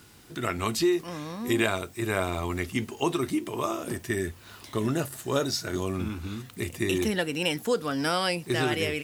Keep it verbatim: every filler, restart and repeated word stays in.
Pero anoche uh-huh. era, era un equipo, otro equipo, ¿va? Este, con una fuerza, con... Uh-huh. este, Esto es lo que tiene el fútbol, ¿no? Esta variabilidad.